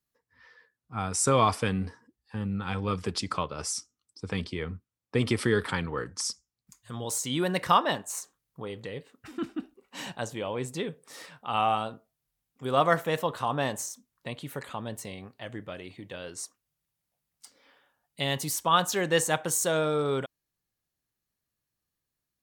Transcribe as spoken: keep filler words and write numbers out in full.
uh, so often. And I love that you called us. So thank you. Thank you for your kind words. And we'll see you in the comments. Wave, Dave. As we always do. Uh, we love our faithful comments. Thank you for commenting, everybody who does. And to sponsor this episode,